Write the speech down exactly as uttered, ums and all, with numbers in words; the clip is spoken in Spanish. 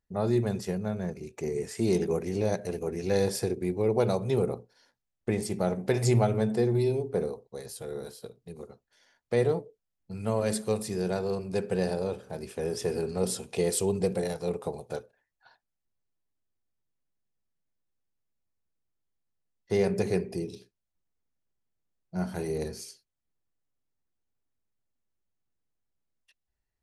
No dimensionan el que sí, el gorila, el gorila es herbívoro, bueno, omnívoro, principal, principalmente herbívoro, pero pues es omnívoro. Pero no es considerado un depredador, a diferencia de un oso, que es un depredador como tal. Gigante gentil. Ajá, y es.